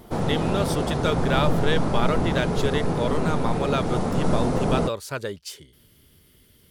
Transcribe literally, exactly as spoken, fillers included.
ନିମ୍ନ ସୂଚିତ ଗ୍ରାଫ୍‌ରେ ବାରଟି ରାଜ୍ୟରେ କରୋନା ମାମଲା ବୃଦ୍ଧି ପାଉଥିବା ଦର୍ଶାଯାଇଛି ।